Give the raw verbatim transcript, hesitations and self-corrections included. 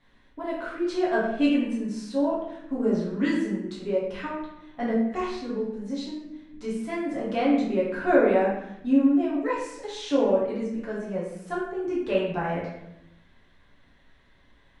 When a creature of Higginson's sort, who has risen to the account and a fashionable position, descends again to be a courier, you may rest assured it is because he has something to gain by it.